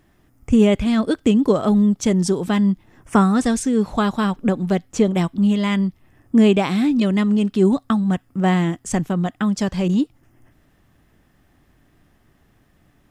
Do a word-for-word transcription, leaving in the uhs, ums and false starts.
Thì theo ước tính của ông Trần Dụ Văn, Phó giáo sư khoa khoa học động vật trường Đại học Nghi Lan, người đã nhiều năm nghiên cứu ong mật và sản phẩm mật ong cho thấy